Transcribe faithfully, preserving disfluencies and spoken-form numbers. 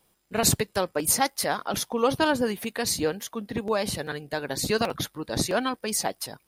Respecte al paisatge, els colors de les edificacions contribueixen a la integració de l'explotació en el paisatge.